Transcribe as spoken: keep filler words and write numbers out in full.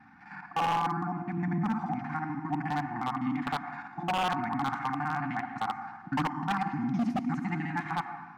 เราเป็นในเรื่องของทางโรงแรมของเรานี้นะครับเพราะว่าเหมือนมาคราวหน้าเนี่ยจะลดได้ถึงยี่สิบเปอร์เซ็นต์เลยนะครับ